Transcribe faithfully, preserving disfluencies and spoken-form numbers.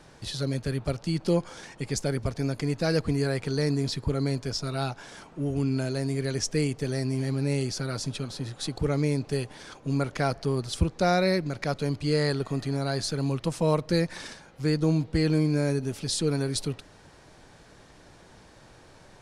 decisamente ripartito e che sta ripartendo anche in Italia, quindi direi che il lending sicuramente sarà un lending real estate, lending M and A sarà sicuramente un mercato da sfruttare, il mercato N P L continuerà a essere molto forte, vedo un pelo in deflessione nelle ristrutture